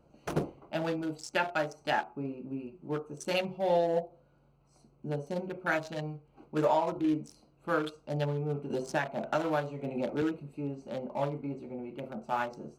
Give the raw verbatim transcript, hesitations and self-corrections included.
And we move step by step. We, we work the same hole, the same depression with all the beads first, and then we move to the second. Otherwise, you're going to get really confused, and all your beads are going to be different sizes.